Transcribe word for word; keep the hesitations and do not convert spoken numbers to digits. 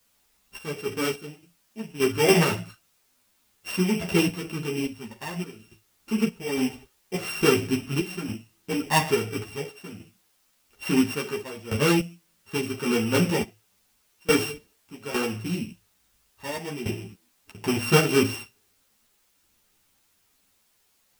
Such a person would be a doormat. She would cater to the needs of others to the point of self-depletion and utter exhaustion. She would sacrifice her health, physical and mental, just to guarantee harmony, consensus,